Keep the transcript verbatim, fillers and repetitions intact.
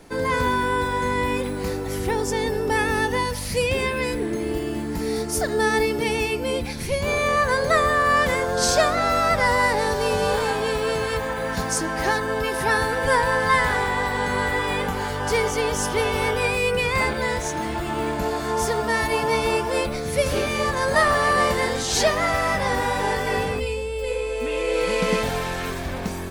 Frozen by the fear in me. Somebody make me feel alive. Shatter me. So cut me from the light. Dizzy, spinning endlessly. Somebody make me feel alive and shatter.